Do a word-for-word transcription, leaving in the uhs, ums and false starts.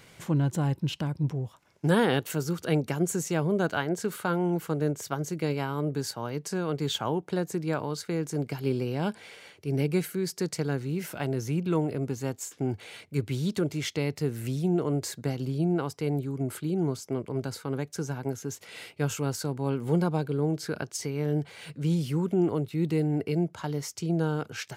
fünfhundert Seiten starken Buch. Na, er hat versucht, ein ganzes Jahrhundert einzufangen, von den zwanziger Jahren bis heute. Und die Schauplätze, die er auswählt, sind Galiläa, die Negevwüste, Tel Aviv, eine Siedlung im besetzten Gebiet und die Städte Wien und Berlin, aus denen Juden fliehen mussten. Und um das vorneweg zu sagen, es ist Joshua Sobol wunderbar gelungen zu erzählen, wie Juden und Jüdinnen in Palästina